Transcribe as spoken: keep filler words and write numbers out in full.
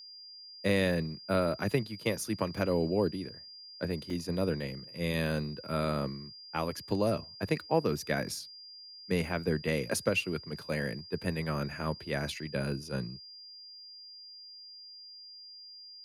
And, uh, I think you can't sleep on Beto O'Rourke either. I think he's another name, and, um, Alex Palou. I think all those guys may have their day, especially with McLaren, depending on how Piastri does and